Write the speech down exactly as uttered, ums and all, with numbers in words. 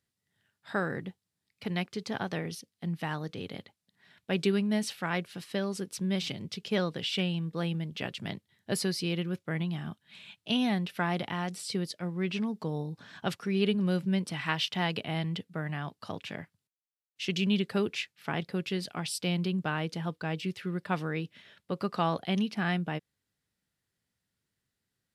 heard, connected to others, and validated. By doing this, Fried fulfills its mission to kill the shame, blame, and judgment associated with burning out, and Fried adds to its original goal of creating a movement to hashtag end burnout culture. Should you need a coach, Fried coaches are standing by to help guide you through recovery. Book a call anytime by